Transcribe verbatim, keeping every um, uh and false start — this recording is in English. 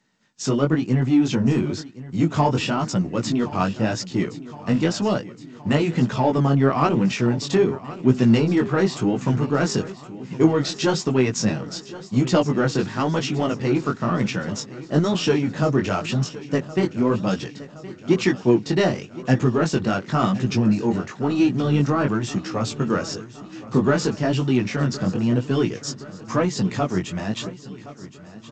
Celebrity interviews or news, you call the shots on what's in your podcast queue. And guess what? Now you can call them on your auto insurance too, with the Name Your Price tool from Progressive. It works just the way it sounds. You tell Progressive how much you want to pay for car insurance, and they'll show you coverage options that fit your budget. Get your quote today at Progressive dot com to join the over twenty-eight million drivers who trust Progressive. Progressive Casualty Insurance Company and Affiliates. Price and coverage match.